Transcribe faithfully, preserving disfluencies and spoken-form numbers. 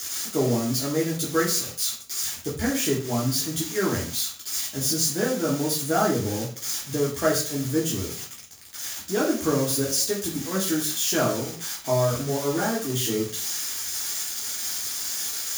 The ones are made into bracelets, the pear-shaped ones into earrings, and since they're the most valuable, they're priced individually. The other pearls that stick to the oyster's shell are more erratically shaped